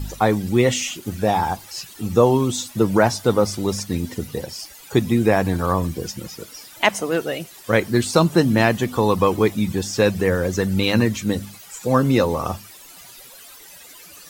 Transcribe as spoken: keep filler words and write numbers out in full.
I wish that those, the rest of us listening to this, could do that in our own businesses. Absolutely. Right. There's something magical about what you just said there as a management formula